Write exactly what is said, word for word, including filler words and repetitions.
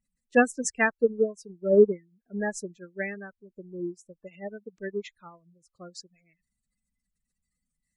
Just as Captain Wilson rode in, a messenger ran up with the news that the head of the British column was close at hand.